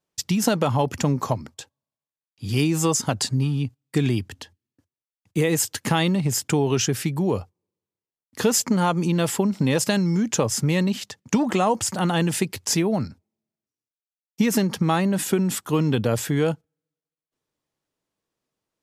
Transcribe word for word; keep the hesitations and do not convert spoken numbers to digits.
dieser Behauptung kommt: Jesus hat nie gelebt. Er ist keine historische Figur. Christen haben ihn erfunden, er ist ein Mythos, mehr nicht. Du glaubst an eine Fiktion. Hier sind meine fünf Gründe dafür,